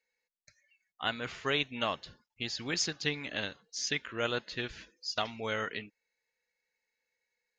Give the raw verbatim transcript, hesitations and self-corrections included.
I'm afraid not. He's visiting a sick relative somewhere in